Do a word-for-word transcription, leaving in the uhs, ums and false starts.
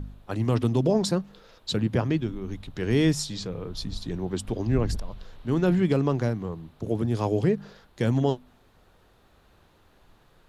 à l'image d'un Dobronx, hein, ça lui permet de récupérer s'il si, si, si y a une mauvaise tournure, et cetera. Mais on a vu également, quand même, pour revenir à Roré, qu'à un moment